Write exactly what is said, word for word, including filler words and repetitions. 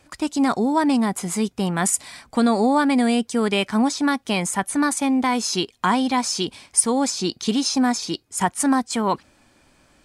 的な大雨が続いています。この大雨の影響で鹿児島県薩摩川内市、姶良市、曽於市、霧島市、さつま町、